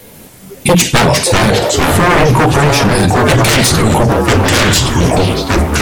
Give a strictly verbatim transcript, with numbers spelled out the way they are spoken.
Each batch had four incorporation and a case of incorporation.